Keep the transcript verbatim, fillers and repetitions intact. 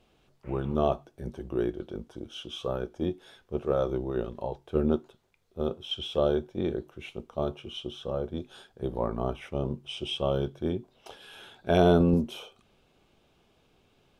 we're not integrated into society, but rather we're an alternate uh, society, a Krishna conscious society, a Varnashram society. And